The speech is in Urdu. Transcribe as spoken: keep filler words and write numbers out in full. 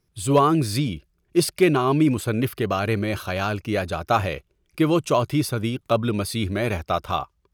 ژوانگزی، اس کے نامی مصنف کے بارے میں خیال کیا جاتا ہے کہ وہ چوتھی صدی قبل مسیح میں رہتا تھا۔